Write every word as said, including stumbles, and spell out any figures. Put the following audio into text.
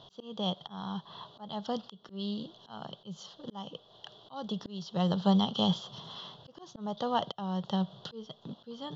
say that uh whatever degree uh is like all degree is relevant I guess because no matter what uh the prison prison